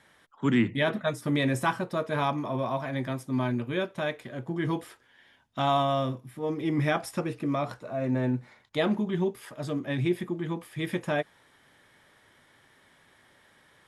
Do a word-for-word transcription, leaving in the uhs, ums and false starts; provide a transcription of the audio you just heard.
Rudi, Ja, du kannst von mir eine Sachertorte haben, aber auch einen ganz normalen Rührteig, äh, Gugelhupf. Äh, vom, Im Herbst habe ich gemacht einen Germgugelhupf, also einen Hefegugelhupf, Hefeteig.